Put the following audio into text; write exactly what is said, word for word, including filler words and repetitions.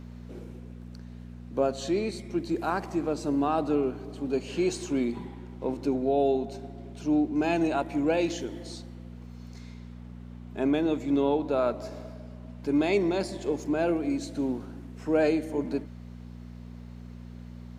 But she is pretty active as a mother through the history of the world, through many apparitions. And many of you know that the main message of Mary is to pray for the